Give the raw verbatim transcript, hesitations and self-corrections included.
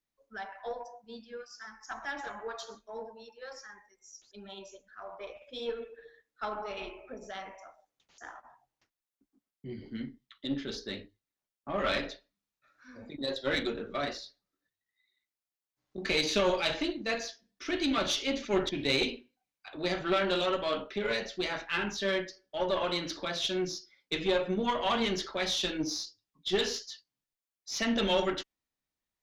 like old videos, and sometimes I'm watching old videos and it's amazing how they feel, how they present themselves. Mm-hmm. Interesting. All right. I think that's very good advice. Okay, so I think that's pretty much it for today. We have learned a lot about Piretz. We have answered all the audience questions. If you have more audience questions, just send them over to